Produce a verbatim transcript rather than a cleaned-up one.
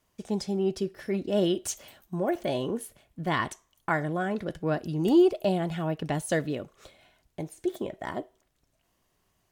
to continue to create more things that are aligned with what you need and how I can best serve you. And speaking of that,